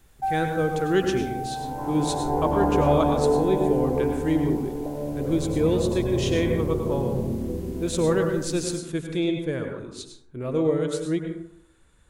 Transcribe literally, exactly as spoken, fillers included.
Acanthopterygians, whose upper jaw is fully formed and free-moving, and whose gills take the shape of a cone. This order consists of fifteen families. In other words, three